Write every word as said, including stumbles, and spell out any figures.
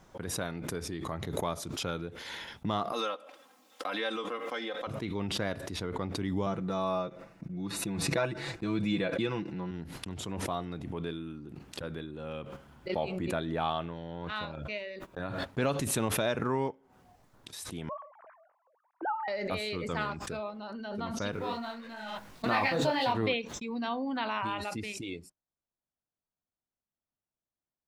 presente, sì, anche qua succede. Ma allora, a livello proprio, poi a parte i concerti, cioè per quanto riguarda gusti musicali, devo dire, io non, non, non sono fan tipo del, cioè del pop indie italiano, ah, cioè, okay. eh, però Tiziano Ferro stima. Assolutamente. Esatto, no, no, non si può, non, una no, canzone la becchi, una a una la, sì, la sì, becchi. Sì.